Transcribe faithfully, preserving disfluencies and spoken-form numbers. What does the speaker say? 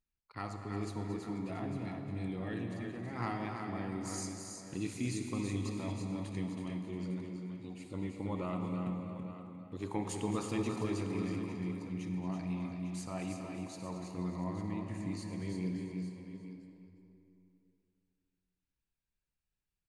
Caso apareça uma oportunidade, né, melhor a gente tem que agarrar, né? Mas é difícil quando a gente está com muito tempo numa empresa, né? A gente fica meio incomodado, né? Porque conquistou bastante coisa ali, né? Continuar e sair para conquistar alguma coisa nova é meio difícil, é meio medo.